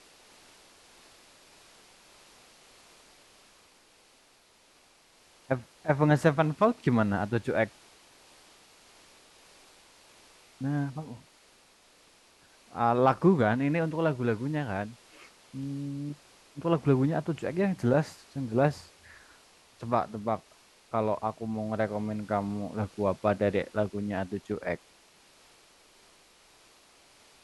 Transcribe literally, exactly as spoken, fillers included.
Avenged Sevenfold gimana atau cuek? Nah, oh, ah, lagu kan ini untuk lagu-lagunya kan. Hmm, untuk lagu-lagunya atau cuek yang jelas, yang jelas. Coba tebak kalau aku mau ngerekomen kamu lagu apa dari lagunya atau cuek.